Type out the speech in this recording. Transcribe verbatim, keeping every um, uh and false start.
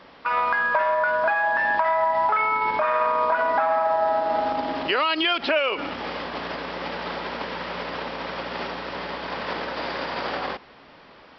You're on YouTube.